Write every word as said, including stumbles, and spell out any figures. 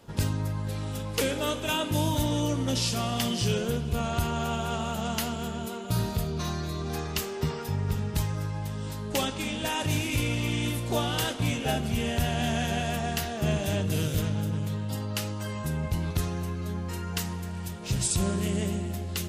Que notre amour ne change pas. Quoi qu'il arrive, quoi qu'il advienne, je serai